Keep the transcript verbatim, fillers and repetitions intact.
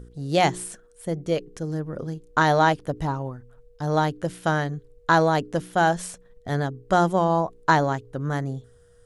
"Yes," said Dick deliberately. "I like the power. I like the fun. I like the fuss. And above all, I like the money."